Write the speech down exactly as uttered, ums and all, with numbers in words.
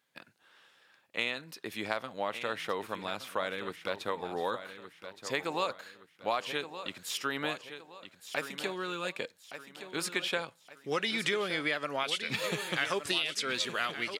And if you haven't watched our show from last Friday with Beto O'Rourke, take a look. Watch it. You can stream it. I think you'll really like it. It was a good show. What are you doing if you haven't watched it? I hope the answer is you're out weekend.